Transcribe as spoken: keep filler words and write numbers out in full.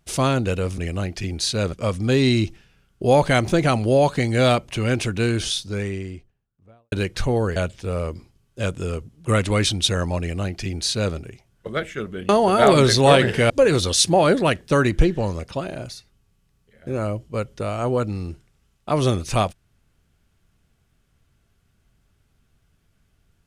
find it of the nineteen seventy of me walking. I think I'm walking up to introduce the valedictorian at uh, at the graduation ceremony in nineteen seventy. Well, that should have been. Oh, I was like, uh, but it was a small. It was like thirty people in the class, yeah. you know. But uh, I wasn't. I was in the top.